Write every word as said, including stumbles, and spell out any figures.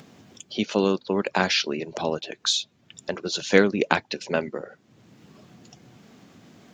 He followed Lord Ashley in politics, and was a fairly active member.